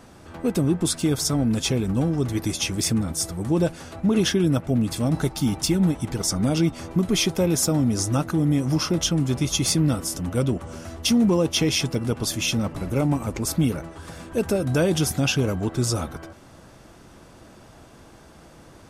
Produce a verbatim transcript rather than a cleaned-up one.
В этом выпуске в самом начале нового две тысячи восемнадцатого года мы решили напомнить вам, какие темы и персонажей мы посчитали самыми знаковыми в ушедшем две тысячи семнадцатом году, чему была чаще тогда посвящена программа «Атлас мира». Это дайджест нашей работы за год.